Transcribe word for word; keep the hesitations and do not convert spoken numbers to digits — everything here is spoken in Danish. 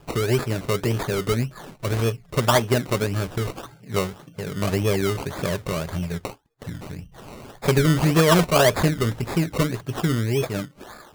til Rusland for at deltage i den, og det er på vej hjem på den her fest, hvor Maria Josef skal op, og han er væk. Så det vil sige, det understreger, at templums betydning kun hvis betydning ved om,